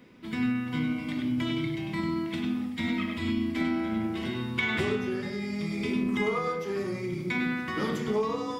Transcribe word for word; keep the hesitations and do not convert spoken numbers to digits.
Jane, poor Jane, don't you hold